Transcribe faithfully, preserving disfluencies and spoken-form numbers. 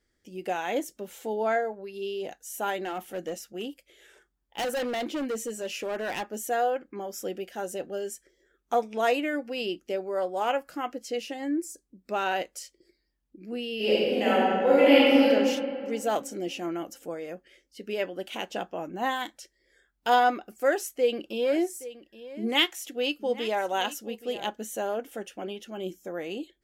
you guys before we sign off for this week. As I mentioned, this is a shorter episode, mostly because it was a lighter week. There were a lot of competitions, but we, you know, we're going to include those results in the show notes for you to be able to catch up on that. Um, first thing is, first thing is next week will next be our last week weekly our... episode for twenty twenty-three.